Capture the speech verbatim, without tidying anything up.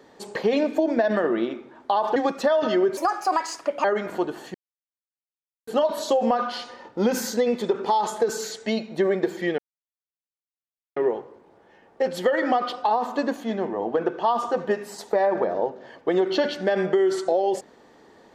painful memory after he would tell you it's not so much preparing for the funeral. It's not so much listening to the pastor speak during the funeral. It's very much after the funeral, when the pastor bids farewell, when your church members all